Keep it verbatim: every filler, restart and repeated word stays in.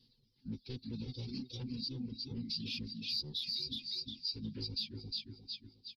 Le peuple d'Ontario prend les hommes et hommes exigeant sans succès sa libération.